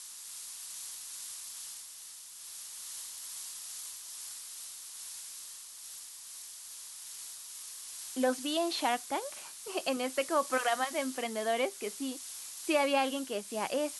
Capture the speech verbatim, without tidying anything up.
Los vi en Shark Tank, en este como programa de emprendedores que sí sí había alguien que decía: "Es